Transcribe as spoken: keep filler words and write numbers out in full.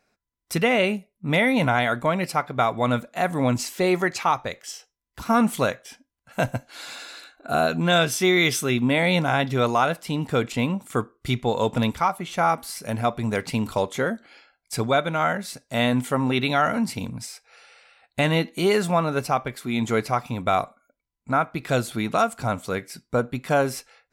Today, Mary and I are going to talk about one of everyone's favorite topics, conflict. uh, no, seriously, Mary and I do a lot of team coaching for people opening coffee shops and helping their team culture, to webinars, and from leading our own teams. And it is one of the topics we enjoy talking about, not because we love conflict, but because